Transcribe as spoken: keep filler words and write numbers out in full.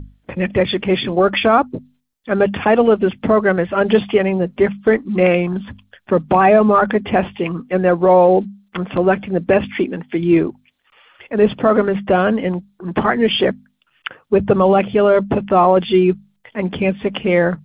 Connect Education Workshop. And the title of this program is Understanding the Different Names for Biomarker Testing and Their Role in Selecting the Best Treatment for You. And this program is done in, in partnership with the Molecular Pathology and Cancer Care